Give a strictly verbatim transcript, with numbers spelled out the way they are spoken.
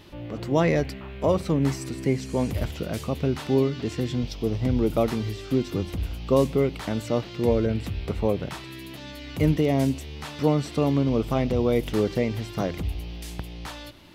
But Wyatt also needs to stay strong after a couple poor decisions with him regarding his feuds with Goldberg and Seth Rollins before that. In the end, Braun Strowman will find a way to retain his title.